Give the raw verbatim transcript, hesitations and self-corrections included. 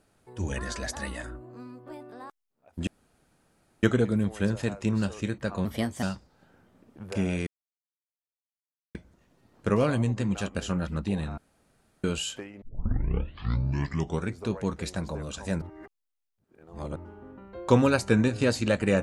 Tú eres la estrella. Yo, yo creo que un influencer tiene una cierta confianza que probablemente muchas personas no tienen. Ellos no es lo correcto porque están cómodos haciendo. Como las tendencias y la creatividad